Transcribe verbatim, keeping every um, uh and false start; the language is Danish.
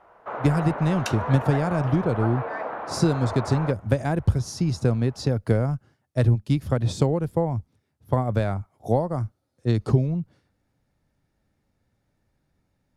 Vi har lidt nævnt det, men for jer, der lytter derude, sidder måske og tænker, hvad er det præcis, der var med til at gøre, at hun gik fra det sorte får, fra at være rocker, øh, kone,